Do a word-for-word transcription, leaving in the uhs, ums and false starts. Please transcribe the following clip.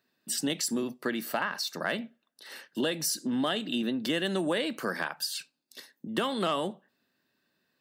Snakes move pretty fast, right? Legs might even get in the way, perhaps. Don't know.